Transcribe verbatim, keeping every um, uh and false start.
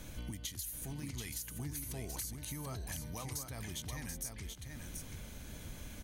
which is fully leased with four secure and well-established tenants,